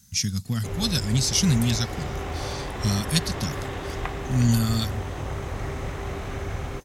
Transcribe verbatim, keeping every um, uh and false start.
ку ар-коды, они совершенно незаконны. Это так.